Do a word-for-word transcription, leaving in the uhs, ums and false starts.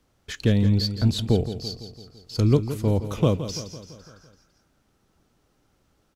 games and sports. So look for clubs.